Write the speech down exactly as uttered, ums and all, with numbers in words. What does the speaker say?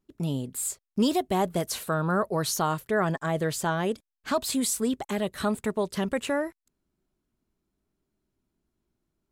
needs. Need a bed that's firmer or softer on either side? Helps you sleep at a comfortable temperature?